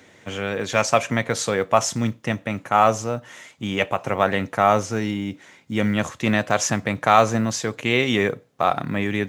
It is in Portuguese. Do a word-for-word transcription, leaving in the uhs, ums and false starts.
Mas, eh, já sabes como é que eu sou, eu passo muito tempo em casa e é para trabalho em casa e, e a minha rotina é estar sempre em casa e não sei o quê, e eh, pá, a maioria